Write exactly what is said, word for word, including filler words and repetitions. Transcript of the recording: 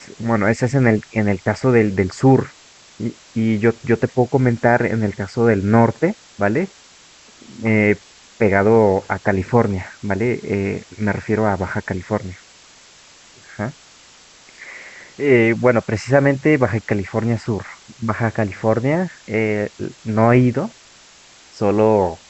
Bueno, ese es en el, en el caso del, del sur. Y, y yo, yo te puedo comentar en el caso del norte, ¿vale? Eh, Pegado a California, ¿vale? Eh, me refiero a Baja California. Ajá. Eh, bueno, precisamente Baja California Sur. Baja California, eh, no he ido, solo